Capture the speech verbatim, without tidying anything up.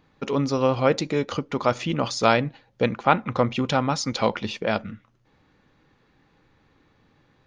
wird unsere heutige Kryptographie noch sein, wenn Quantencomputer massentauglich werden?